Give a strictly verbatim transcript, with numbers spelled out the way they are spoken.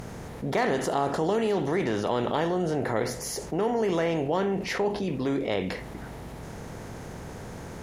Gannets are colonial breeders on islands and coasts, normally laying one chalky blue egg.